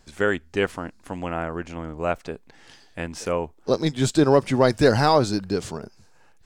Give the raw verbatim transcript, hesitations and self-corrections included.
is very different from when I originally left it. And so let me just interrupt you right there. How is it different?